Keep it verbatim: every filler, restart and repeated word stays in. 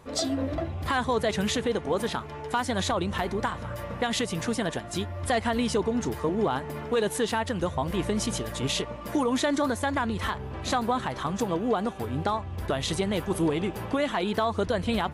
鸡母太后在程氏妃的脖子上发现了少林排毒大法，让事情出现了转机。再看丽秀公主和乌丸为了刺杀正德皇帝分析起了绝世。护龙山庄的三大密探上官海棠中了乌丸的火云刀，短时间内不足为虑。归海一刀和段天涯